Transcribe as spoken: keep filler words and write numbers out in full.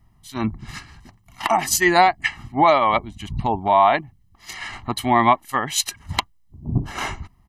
And oh, see that? Whoa, that was just pulled wide. Let's warm up first.